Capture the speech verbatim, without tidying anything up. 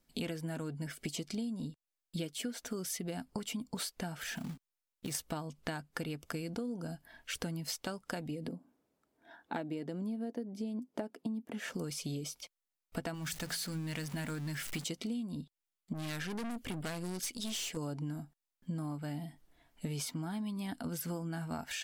и разнородных впечатлений, я чувствовал себя очень уставшим и спал так крепко и долго, что не встал к обеду. Обеда мне в этот день так и не пришлось есть, потому что к сумме разнородных впечатлений неожиданно прибавилось еще одно, новое, весьма меня взволновавшее.